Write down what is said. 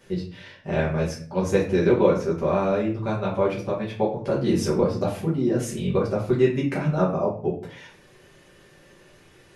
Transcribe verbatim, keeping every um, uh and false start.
Entendi. É, mas com certeza eu gosto. Eu tô aí no carnaval justamente por conta disso. Eu gosto da folia, assim, gosto da folia de carnaval, pô.